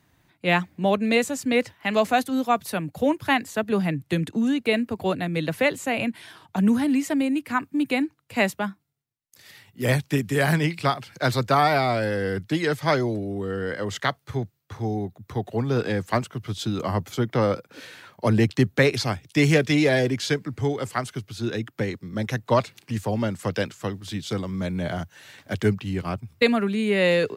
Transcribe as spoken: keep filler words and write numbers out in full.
Ja, Morten Messerschmidt, han var først udråbt som kronprins, så blev han dømt ude igen på grund af Melderfeld-sagen, og nu er han ligesom inde i kampen igen, Kasper. Ja, det, det er han helt klart. Altså, der er, D F har jo, øh, er jo skabt på, på, på grundlaget af Fremskridtspartiet og har forsøgt at, at lægge det bag sig. Det her, det er et eksempel på, at Fremskridtspartiet er ikke bag dem. Man kan godt blive formand for Dansk Folkeparti, selvom man er, er dømt i retten. Det må du lige øh,